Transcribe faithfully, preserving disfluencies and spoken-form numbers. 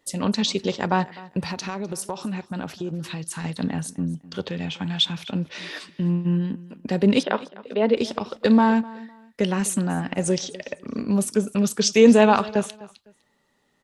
bisschen unterschiedlich, aber ein paar Tage bis Wochen hat man auf jeden Fall Zeit im ersten Drittel der Schwangerschaft. Und mm, da bin ich auch, werde ich auch immer gelassener. Also ich äh, muss, ges- muss gestehen selber auch, dass